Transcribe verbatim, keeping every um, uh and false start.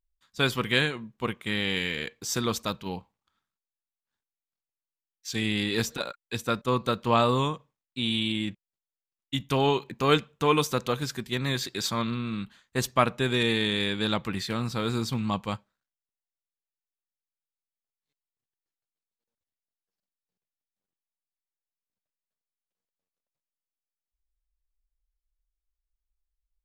¿Sabes por qué? Porque se los tatuó. Sí, está, está todo tatuado y, y todo, todo el- todos los tatuajes que tiene es- son, es parte de, de la prisión, ¿sabes? Es un mapa.